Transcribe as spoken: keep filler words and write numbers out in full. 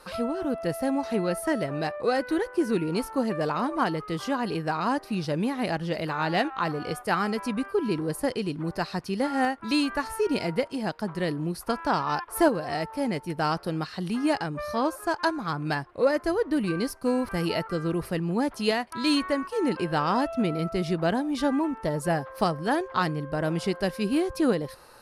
حوار التسامح والسلام. وتركز اليونسكو هذا العام على تشجيع الإذاعات في جميع أرجاء العالم على الاستعانة بكل الوسائل المتاحة لها لتحسين أدائها قدر المستطاع، سواء كانت إذاعات محلية أم خاصة أم عامة. وتود اليونسكو تهيئة الظروف المواتية لتمكين الإذاعات من إنتاج برامج ممتازة، فضلاً عن البرامج الترفيهية والإخبارية.